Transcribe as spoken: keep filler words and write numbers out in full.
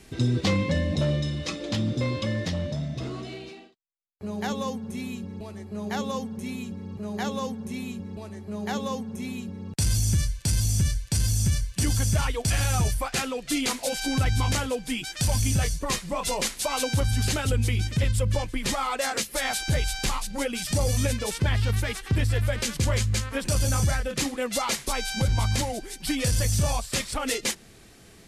L O D, wanna know L O D, no L O D, wanna know L O D. You could dial L for L O D, I'm old school like my melody, funky like burnt rubber, follow if you smelling me. It's a bumpy ride at a fast pace, pop wheelies, roll lindo, smash your face, this adventure's great. There's nothing I'd rather do than ride bikes with my crew, G S X R six hundred.